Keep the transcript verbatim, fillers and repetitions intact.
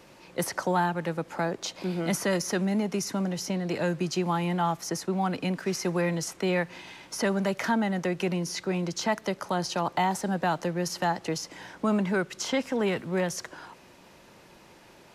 It's a collaborative approach. Mm-hmm. And so, so many of these women are seen in the O B G Y N offices. We want to increase awareness there. So when they come in and they're getting screened, to check their cholesterol, ask them about their risk factors. Women who are particularly at risk